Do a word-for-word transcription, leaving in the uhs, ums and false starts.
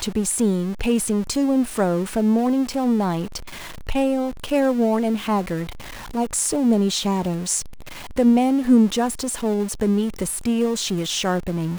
to be seen pacing to and fro from morning till night, pale, careworn, and haggard, like so many shadows, the men whom justice holds beneath the steel she is sharpening.